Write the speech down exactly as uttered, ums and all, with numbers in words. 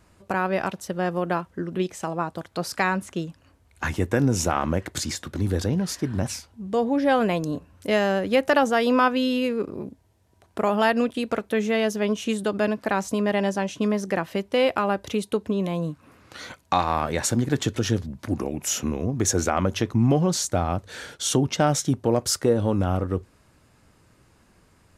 Právě arcivévoda Ludvík Salvátor Toskánský. A je ten zámek přístupný veřejnosti dnes? Bohužel není. Je, je teda zajímavý prohlédnutí, protože je zvenčí zdoben krásnými renesančními sgrafity, ale přístupný není. A já jsem někde četl, že v budoucnu by se zámeček mohl stát součástí Polabského národo